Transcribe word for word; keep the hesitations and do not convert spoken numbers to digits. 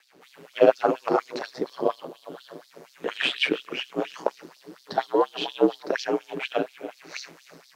یه طرف وقتی تکلیف‌ها نوشته شده باشه ولی خب تمامش محتشم نوشته